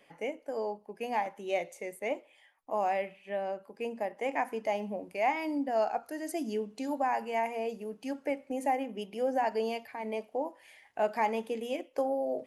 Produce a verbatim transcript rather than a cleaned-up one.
थे, तो कुकिंग आती है अच्छे से और कुकिंग करते काफ़ी टाइम हो गया एंड अब तो जैसे यूट्यूब आ गया है, यूट्यूब पे इतनी सारी वीडियोस आ गई हैं खाने को अ, खाने के लिए, तो